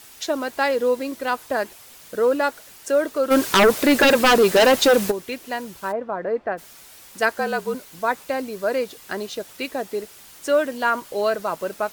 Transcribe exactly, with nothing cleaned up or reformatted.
क्षमताय roving क्राफ्टांत रोलाक चड करून outrigger वा रिगराचेर बोटींतल्यान भायर वाडयतात, जाका लागून वाडट्या लिव्हरेज आनी शक्ती खातीर चड लांब ओअर वापरपाक